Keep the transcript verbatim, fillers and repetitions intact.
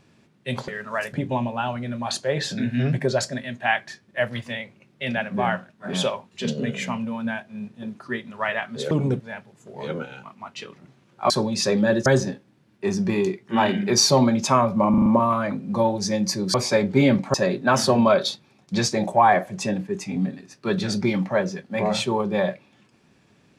and clear in the right people I'm allowing into my space, and mm-hmm. because that's going to impact everything in that environment. Yeah. Right? Yeah. So just yeah. making sure I'm doing that and, and creating the right atmosphere, yeah. including the example for yeah, my, my children. So when you say meditate, present is big. Mm-hmm. Like it's so many times my mind goes into, let's say being present, not so much just in quiet for ten to fifteen minutes, but just being present, making right. sure that